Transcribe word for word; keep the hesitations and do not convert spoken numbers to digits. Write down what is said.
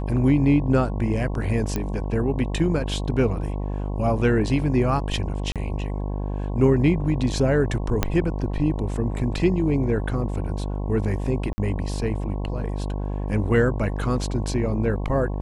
and we need not be apprehensive that there will be too much stability, while there is even the option of changing. Nor need we desire to prohibit the people from continuing their confidence where they think it may be safely placed, and where, by constancy on their part,